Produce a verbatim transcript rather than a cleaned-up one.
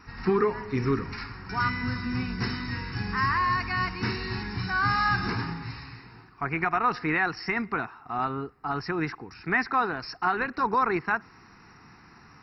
Puro y duro. Joaquín Caparrós, fidel sempre al, al seu discurs. Més coses. Alberto Gorriz ha